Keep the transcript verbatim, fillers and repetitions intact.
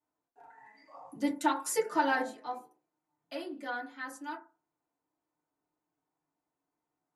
The toxicology of airgun has not